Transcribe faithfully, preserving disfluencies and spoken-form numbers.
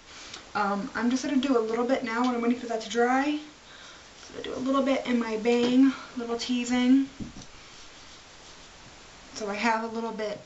Um, I'm just going to do a little bit now when I'm waiting for that to dry. So I do a little bit in my bang, little teasing. So I have a little bit